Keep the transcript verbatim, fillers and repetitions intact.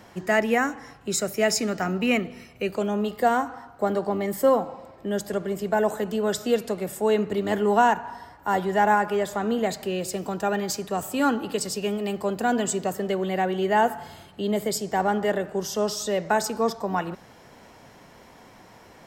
sanitaria y social, sino también económica. Cuando comenzó, nuestro principal objetivo es cierto que fue, en primer lugar, a ayudar a aquellas familias que se encontraban en situación y que se siguen encontrando en situación de vulnerabilidad y necesitaban de recursos eh, básicos como alimentos.